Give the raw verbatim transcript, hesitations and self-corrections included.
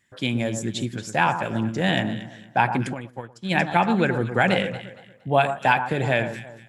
working as the chief of staff at LinkedIn back in twenty fourteen, I probably would have regretted what that could have